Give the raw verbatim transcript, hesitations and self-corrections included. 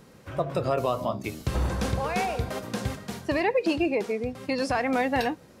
तब तक हर बात मानती है। सवेरा भी ठीक ही कहती थी कि जो सारे मर्द है ना